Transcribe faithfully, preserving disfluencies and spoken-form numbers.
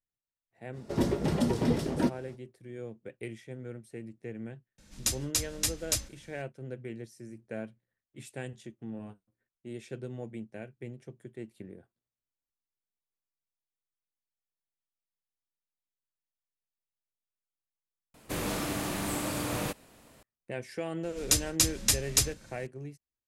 Hem hale getiriyor ve erişemiyorum sevdiklerime. Bunun yanında da iş hayatında belirsizlikler, işten çıkma, yaşadığım mobbingler beni çok kötü etkiliyor. Ya şu anda önemli derecede kaygılı